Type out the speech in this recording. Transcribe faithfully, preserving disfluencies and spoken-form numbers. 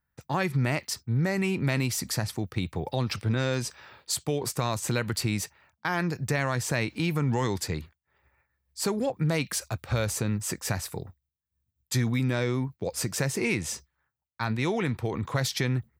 I've met many, many successful people, entrepreneurs, sports stars, celebrities, and dare I say, even royalty. So what makes a person successful? Do we know what success is? And the all-important question,